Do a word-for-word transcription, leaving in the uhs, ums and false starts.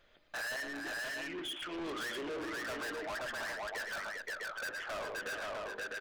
And I used to regularly come and watch my watch. That's how, that's how, that's